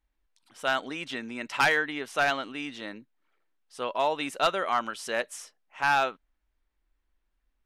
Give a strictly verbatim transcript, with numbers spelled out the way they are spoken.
Silent Legion, the entirety of Silent Legion. So all these other armor sets have